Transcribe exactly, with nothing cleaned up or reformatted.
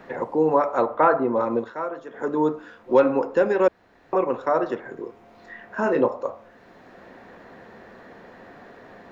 الحكومة القادمة من خارج الحدود والمؤتمرة من خارج الحدود. هذه نقطة.